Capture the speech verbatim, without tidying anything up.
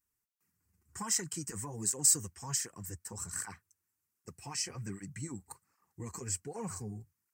Parshat Ki Tavo is also the parsha of the Tochacha, the parsha of the rebuke, where HaKadosh Baruch Hu